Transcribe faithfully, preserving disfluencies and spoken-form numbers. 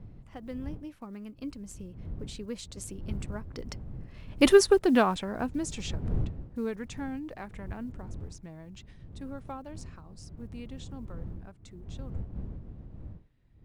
had been lately forming an intimacy which she wished to see interrupted. It was with the daughter of Mister Shepherd, who had returned after an unprosperous marriage to her father's house with the additional burden of two children.